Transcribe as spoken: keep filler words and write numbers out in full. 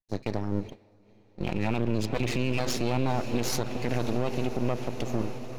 زي كده عندي. يعني أنا بالنسبة لي في ناس ياما لسه فاكرها دلوقتي دي كلها بتحط فول.